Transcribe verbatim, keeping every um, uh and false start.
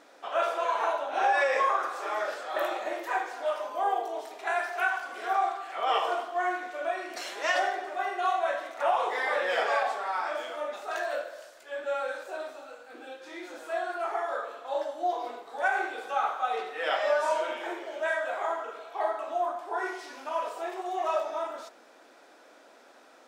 That's not how the world hey, works. Sorry, sorry. He, he takes what the world wants to cast out to judge. He just brings it to me. Yeah. Bring it to me, not let you go. Oh, yeah, yeah, that's right. That's what he said. And uh, it says, and then Jesus said unto her, "O woman, great is thy faith." Yeah. There are all the people there that heard the, heard the Lord preach, and not a single one of them understood.